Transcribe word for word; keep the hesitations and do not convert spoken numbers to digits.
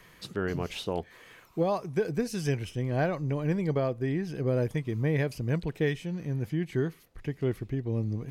very much so. Well, th- this is interesting. I don't know anything about these, but I think it may have some implication in the future, particularly for people in the